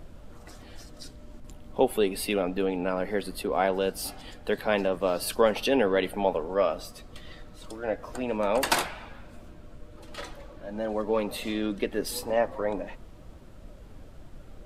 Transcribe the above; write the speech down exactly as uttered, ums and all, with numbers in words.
Hopefully you can see what I'm doing now. Here's the two eyelets. They're kind of uh, scrunched in already from all the rust. So we're going to clean them out. And then we're going to get this snap ring.